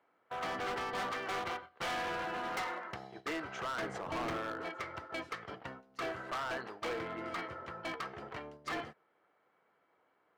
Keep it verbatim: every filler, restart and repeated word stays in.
You've been trying so hard to find a way